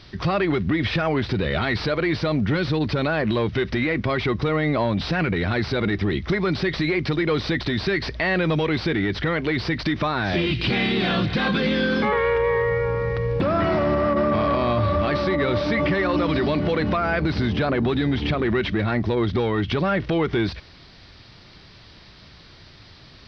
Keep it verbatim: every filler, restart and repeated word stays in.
Cloudy with brief showers today. High seventy, some drizzle tonight. Low fifty-eight, partial clearing on Saturday. High seventy-three. Cleveland sixty-eight, Toledo sixty-six, and in the Motor City, it's currently sixty-five. C K L W. Uh, I see you. C K L W one forty-five. This is Johnny Williams, Charlie Rich behind closed doors. July fourth is